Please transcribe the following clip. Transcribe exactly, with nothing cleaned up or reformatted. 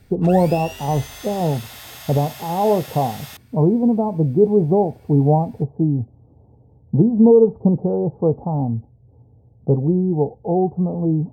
but more about ourselves, about our cause, or even about the good results we want to see. These motives can carry us for a time, but we will ultimately